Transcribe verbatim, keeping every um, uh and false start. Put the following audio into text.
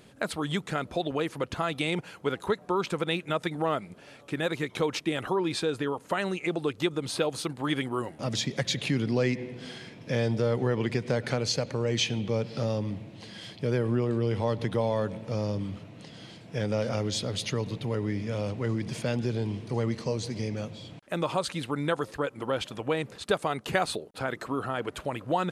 That's where UConn pulled away from a tie game with a quick burst of an eight nothing run. Connecticut coach Dan Hurley says they were finally able to give themselves some breathing room. Obviously executed late, and uh, we're able to get that kind of separation, but um, you know, they were really, really hard to guard. Um, and I, I was I was thrilled with the way we uh, way we defended and the way we closed the game out. And the Huskies were never threatened the rest of the way. Stephon Castle tied a career high with twenty-one.